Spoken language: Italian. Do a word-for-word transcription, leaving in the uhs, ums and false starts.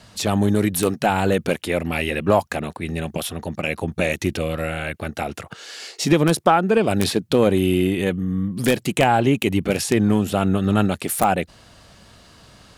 diciamo in orizzontale, perché ormai le bloccano, quindi non possono comprare competitor e quant'altro. Si devono espandere, vanno in settori ehm, verticali che di per sé non hanno, non hanno a che fare